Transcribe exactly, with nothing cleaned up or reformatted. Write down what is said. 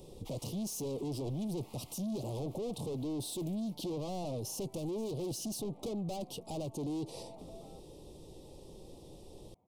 Patrice, aujourd'hui vous êtes parti à la rencontre de celui qui aura cette année réussi son comeback à la télé.